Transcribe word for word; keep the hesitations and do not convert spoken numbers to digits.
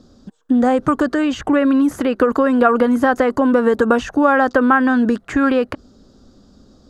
Ndaj për këtë ish kryeministri kërkoi nga Organizata e Kombeve të Bashkuara të marrë në mbikëqyrje